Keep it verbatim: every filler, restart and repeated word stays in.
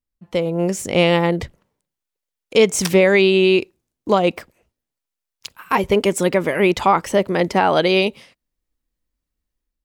things, and it's very, like, I think it's like a very toxic mentality.